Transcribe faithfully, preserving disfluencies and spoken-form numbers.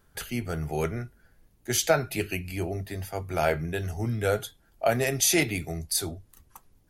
betrieben wurden, gestand die Regierung den verbleibenden hundert eine Entschädigung zu.